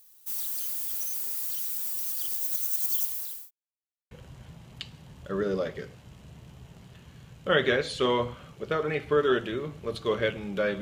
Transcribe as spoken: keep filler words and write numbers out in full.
I really like it. Alright guys, so without any further ado, let's go ahead and dive